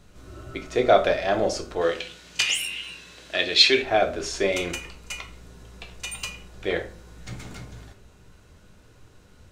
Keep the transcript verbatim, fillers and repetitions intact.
We can take out that ammo support, and it should have the same there.